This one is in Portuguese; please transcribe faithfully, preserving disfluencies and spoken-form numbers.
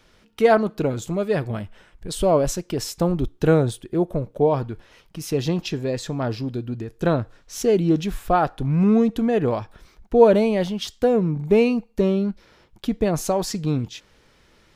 Quer no trânsito, uma vergonha. Pessoal, essa questão do trânsito, eu concordo que se a gente tivesse uma ajuda do Detran, seria de fato muito melhor. Porém, a gente também tem que pensar o seguinte: